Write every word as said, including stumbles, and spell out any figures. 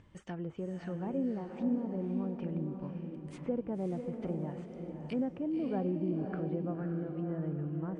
Establecieron su hogar en la cima del Monte Olimpo, cerca de las estrellas. En aquel lugar idílico llevaban una vida de lo más